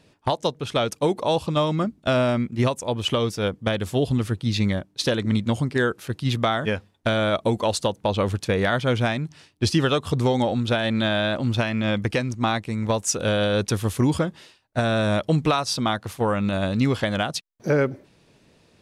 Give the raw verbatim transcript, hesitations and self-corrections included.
had dat besluit ook al genomen. Um, die had al besloten bij de volgende verkiezingen stel ik me niet nog een keer verkiesbaar. Yeah. Uh, ook als dat pas over twee jaar zou zijn. Dus die werd ook gedwongen om zijn, uh, om zijn uh, bekendmaking wat uh, te vervroegen. Uh, om plaats te maken voor een uh, nieuwe generatie. Uh,